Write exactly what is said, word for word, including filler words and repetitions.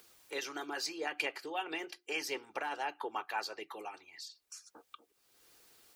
És una masia que actualment és emprada com a casa de colònies.